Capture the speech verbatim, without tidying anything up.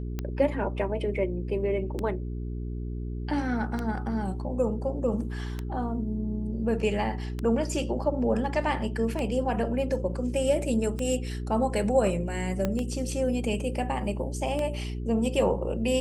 kết hợp trong cái chương trình team building của mình. À, à, à, cũng đúng, cũng đúng. Ờm, bởi vì là đúng là chị cũng không muốn là các bạn ấy cứ phải đi hoạt động liên tục ở công ty ấy, thì nhiều khi có một cái buổi mà giống như chill chill như thế thì các bạn ấy cũng sẽ giống như kiểu đi